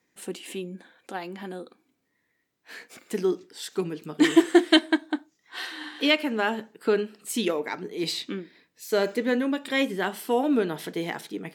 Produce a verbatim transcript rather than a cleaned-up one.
få de fine drenge herned. Det lød skummelt, Marie. Erik han var kun ti år gammel ish. Mm. Så det bliver nu Margrethe, der er formynder for det her, fordi man